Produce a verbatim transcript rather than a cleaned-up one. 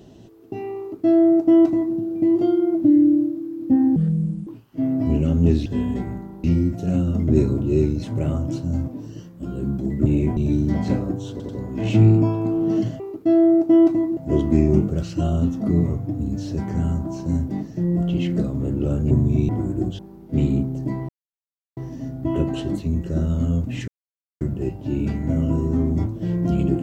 Vy na mě zítra vyhoděj z práce a nebudu mít za co žít. Rozbiju prasátko, nic se krátce, utiška medlaní mít budu mít. Ta přecinká všude ti nalijou, nikdo